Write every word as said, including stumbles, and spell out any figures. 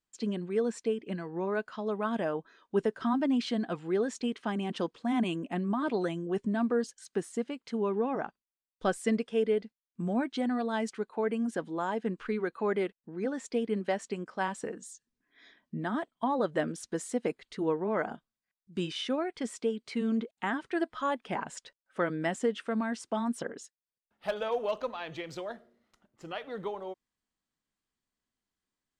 investing in real estate in Aurora, Colorado, with a combination of real estate financial planning and modeling with numbers specific to Aurora, plus syndicated, more generalized recordings of live and pre-recorded real estate investing classes. Not all of them specific to Aurora. Be sure to stay tuned after the podcast for a message from our sponsors. Hello, welcome. I'm James Orr. Tonight we're going over